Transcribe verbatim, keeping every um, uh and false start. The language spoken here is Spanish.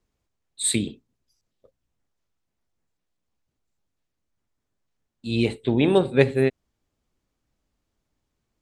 Sí, y estuvimos desde,